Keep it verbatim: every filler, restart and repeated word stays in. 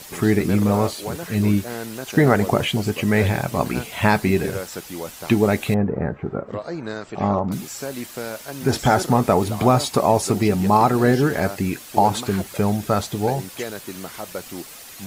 free to email us with any screenwriting questions that you may have. I'll be happy to do what I can to answer those. Um, this past month, I was blessed to also be a moderator at the Austin Film Festival.